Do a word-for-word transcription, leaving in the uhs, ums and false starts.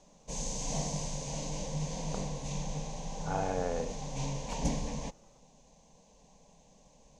아이.